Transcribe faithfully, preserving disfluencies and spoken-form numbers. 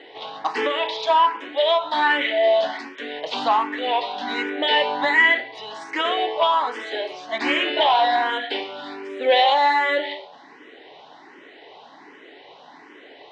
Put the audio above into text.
A French top above my head, a sock beneath my bed, disco balls just hanging by a thread.